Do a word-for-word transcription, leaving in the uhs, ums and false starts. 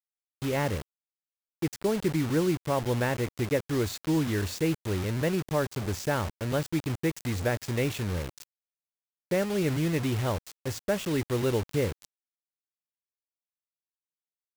He added, "It's going to be really problematic to get through a school year safely in many parts of the South unless we can fix these vaccination rates. Family immunity helps, especially for little kids.